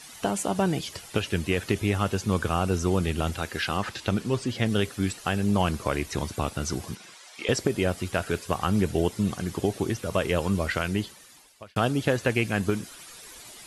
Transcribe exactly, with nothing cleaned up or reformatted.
das aber nicht. Das stimmt, die F D P hat es nur gerade so in den Landtag geschafft. Damit muss sich Hendrik Wüst einen neuen Koalitionspartner suchen. Die S P D hat sich dafür zwar angeboten, eine GroKo ist aber eher unwahrscheinlich. Wahrscheinlicher ist dagegen ein Bündnis